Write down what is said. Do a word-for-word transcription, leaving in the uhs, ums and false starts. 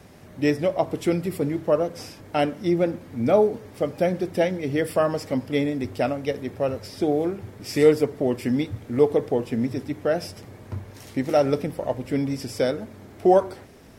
There's no opportunity for new products. And even now, from time to time, you hear farmers complaining they cannot get the products sold. The sales of poultry meat, local poultry meat is depressed. People are looking for opportunities to sell. Pork,